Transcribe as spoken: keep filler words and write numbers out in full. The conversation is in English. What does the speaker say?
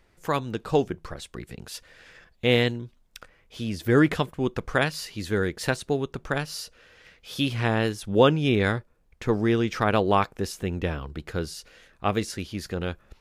from the COVID press briefings. And he's very comfortable with the press. He's very accessible with the press. He has one year to really try to lock this thing down because obviously he's going to